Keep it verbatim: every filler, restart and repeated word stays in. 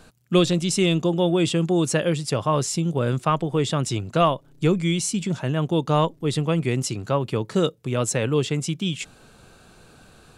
洛杉矶县公共卫生部在二十九号新闻发布会上警告，由于细菌含量过高，卫生官员警告游客不要在洛杉矶地区